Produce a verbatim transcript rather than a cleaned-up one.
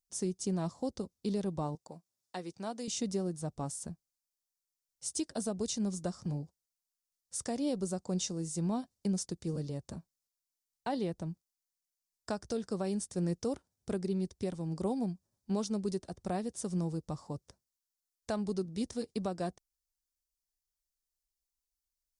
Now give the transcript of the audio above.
идти на охоту или рыбалку, а ведь надо еще делать запасы. Стик озабоченно вздохнул. Скорее бы закончилась зима и наступило лето. А летом? Как только воинственный Тор прогремит первым громом, можно будет отправиться в новый поход. Там будут битвы и богатые